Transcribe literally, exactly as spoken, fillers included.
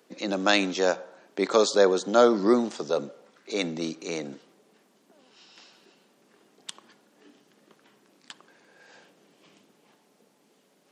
in a manger because there was no room for them in the inn.